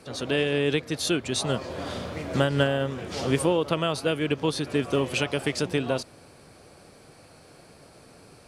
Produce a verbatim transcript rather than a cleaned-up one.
Så det är riktigt surt just nu. Men eh, vi får ta med oss det vi gjorde positivt och försöka fixa till det.